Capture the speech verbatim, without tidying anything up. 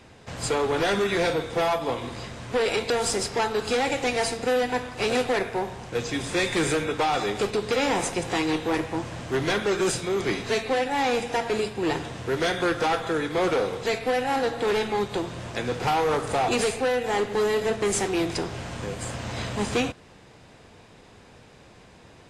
So whenever you have a problem, pues entonces cuando quiera que tengas un problema en el cuerpo, that you think is in the body, que tú creas que está en el cuerpo, remember this movie. Recuerda esta película. Remember doctor Emoto. Recuerda al doctor Emoto. And the power of thought. Y recuerda el poder del pensamiento. Yes. I think